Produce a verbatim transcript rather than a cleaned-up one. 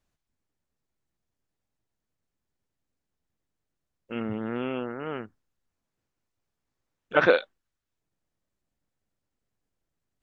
อืมก็คือ